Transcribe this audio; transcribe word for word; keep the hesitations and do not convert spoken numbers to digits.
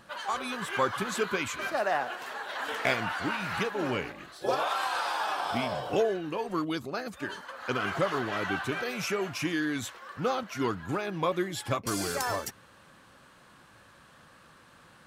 audience participation, shut up, and free giveaways. Wow! Be bowled over with laughter and uncover why the Today Show cheers not your grandmother's Tupperware party.